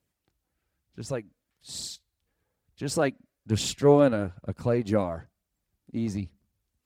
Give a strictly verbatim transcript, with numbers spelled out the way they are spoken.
Just like, just like destroying a, a clay jar. Easy.